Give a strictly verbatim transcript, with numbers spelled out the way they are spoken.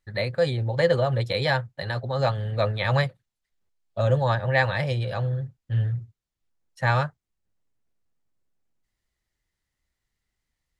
Để có gì một tí tôi gửi ông địa chỉ cho, tại nó cũng ở gần gần nhà ông ấy. Ờ đúng rồi, ông ra ngoài thì ông ừ. Sao á?